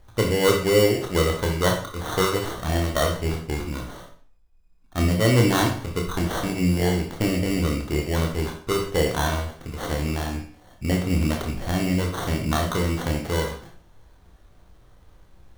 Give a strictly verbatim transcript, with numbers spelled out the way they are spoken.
The Lord will, with a conduct of service and of his business. On November ninth of the preceding year, Lieutenant England gave one of his birthday honors to the same man, making him a companion of Saint Michael and Saint George.